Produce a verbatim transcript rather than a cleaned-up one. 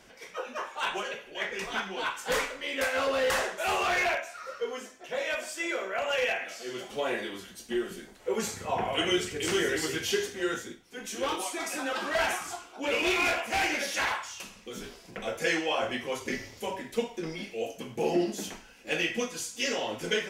What, what did he want? Take me to L A X! L A X! It was K F C or L A X? It was planned. It was conspiracy. It was, oh, it was, it was, it was a chickspiracy. The drumsticks and the breasts would leave Italian shots! Listen, I'll tell you why. Because they fucking took the meat off the bones and they put the skin on to make